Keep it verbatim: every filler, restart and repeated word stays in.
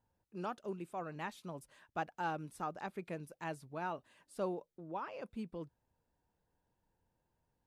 not only foreign nationals, but um, South Africans as well. So why are people